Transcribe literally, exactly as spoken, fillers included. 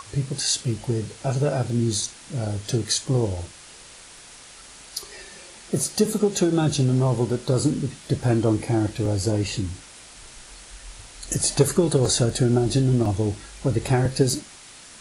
people to speak with, other avenues uh, to explore. It's difficult to imagine a novel that doesn't depend on characterization. It's difficult also to imagine a novel where the characters